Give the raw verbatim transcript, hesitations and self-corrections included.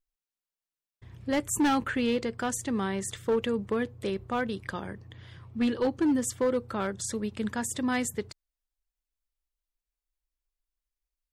Let's now create a customized photo birthday party card. We'll open this photo card so we can customize the